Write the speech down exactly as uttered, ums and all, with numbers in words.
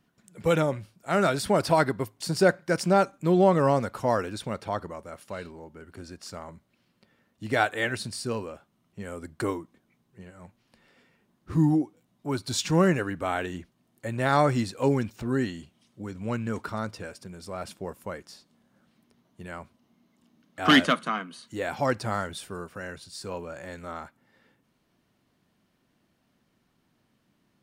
But um, I don't know. I just want to talk about, since that that's not no longer on the card. I just want to talk about that fight a little bit because it's um, you got Anderson Silva, you know, the GOAT, you know, who was destroying everybody, and now he's oh and three with one no contest in his last four fights. You know, pretty uh, tough times. Yeah, hard times for for Anderson Silva, and uh,